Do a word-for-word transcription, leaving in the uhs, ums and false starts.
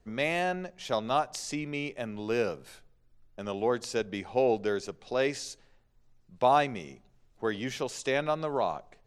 man shall not see me and live. And the Lord said, behold, there is a place by me where you shall stand on the rock.